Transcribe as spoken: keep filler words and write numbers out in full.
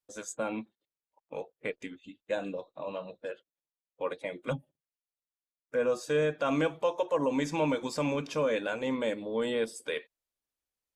se están objetificando a una mujer, por ejemplo. Pero sí, también un poco por lo mismo me gusta mucho el anime muy, este,